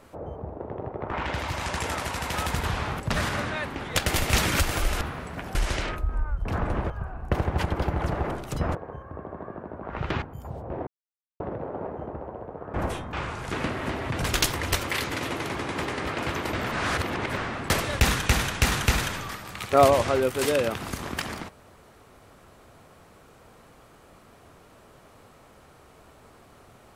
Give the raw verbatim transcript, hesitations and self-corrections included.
Ja, hade jag för det, ja.